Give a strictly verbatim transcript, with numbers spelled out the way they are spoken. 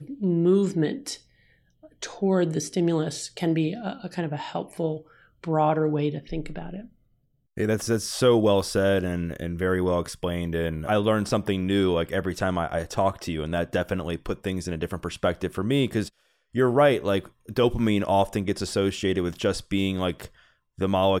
movement toward the stimulus can be a, a kind of a helpful, broader way to think about it. Hey, that's that's so well said and, and very well explained. And I learned something new like every time I, I talk to you, and that definitely put things in a different perspective for me, because you're right. Like dopamine often gets associated with just being like the molecule